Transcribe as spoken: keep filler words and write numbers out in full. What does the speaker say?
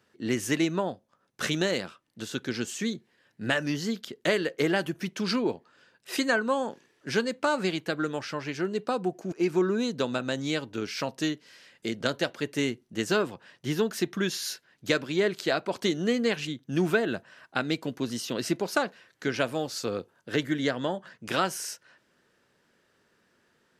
les éléments primaires de ce que je suis, ma musique, elle, est là depuis toujours. Finalement, je n'ai pas véritablement changé, je n'ai pas beaucoup évolué dans ma manière de chanter et d'interpréter des œuvres. Disons que c'est plus Gabriel qui a apporté une énergie nouvelle à mes compositions. Et c'est pour ça que j'avance régulièrement grâce